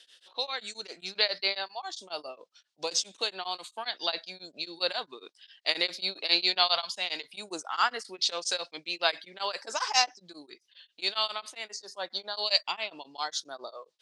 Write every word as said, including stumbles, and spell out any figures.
Core, you would you that damn marshmallow, but you putting on the front like you you whatever. And if you and you know what I'm saying, if you was honest with yourself and be like, you know what, because I had to do it. You know what I'm saying? It's just like, you know what, I am a marshmallow.